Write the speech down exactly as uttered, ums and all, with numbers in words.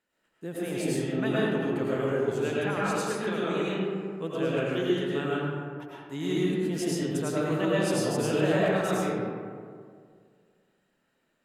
Det finns ju en mängd olika variationer, så det kanske ska kunna gå in under den rubriken, men det är ju i princip traditionellt så, så det räknas in.